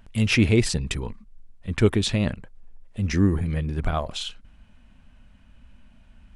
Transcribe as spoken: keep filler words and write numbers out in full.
And she hastened to him, and took his hand, and drew him into the palace.